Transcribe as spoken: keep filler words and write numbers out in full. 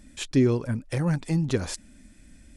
still an errant in justice.